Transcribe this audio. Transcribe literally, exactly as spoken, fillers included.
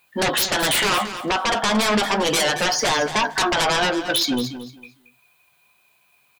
No obstant això, va pertànyer a una família de classe alta amb elevada educació.